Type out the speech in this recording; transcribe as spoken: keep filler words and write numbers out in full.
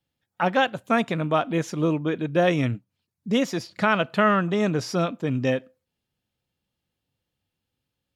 I got to thinking about this a little bit today, and this has kind of turned into something that